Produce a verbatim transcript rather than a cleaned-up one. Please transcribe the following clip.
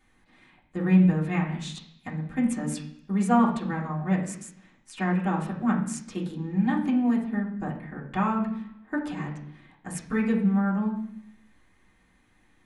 The rainbow vanished, and the princess, resolved to run all risks, started off at once, taking nothing with her but her dog, her cat, a sprig of myrtle,